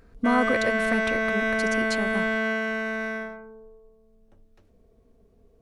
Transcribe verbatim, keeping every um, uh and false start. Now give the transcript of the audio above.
Margaret and Frederick looked at each other.